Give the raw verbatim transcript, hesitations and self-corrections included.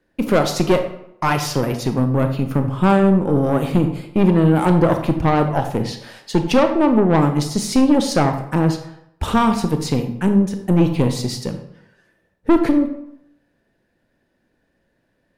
For us to get isolated when working from home or even in an under-occupied office. So job number one is to see yourself as part of a team and an ecosystem who can